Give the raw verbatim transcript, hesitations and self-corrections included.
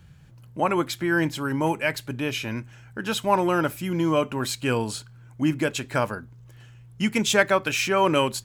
Want to experience a remote expedition or just want to learn a few new outdoor skills? We've got you covered. You can check out the show notes